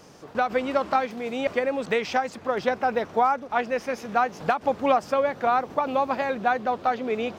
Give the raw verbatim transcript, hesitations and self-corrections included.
Da Avenida Otávio Mirim, queremos deixar esse projeto adequado às necessidades da população e, é claro, com a nova realidade da Otávio Mirim.